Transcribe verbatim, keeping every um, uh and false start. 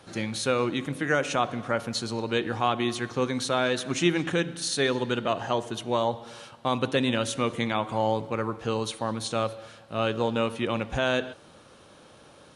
So you can figure out shopping preferences a little bit, your hobbies, your clothing size, which even could say a little bit about health as well. Um, but then, you know, smoking, alcohol, whatever, pills, pharma stuff. Uh, they'll know if you own a pet.